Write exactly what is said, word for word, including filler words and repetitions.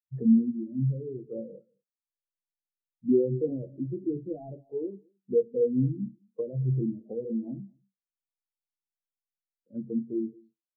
Como bien, yo como hice que ese arco de Pain fuera pues el mejor, ¿no? Entonces,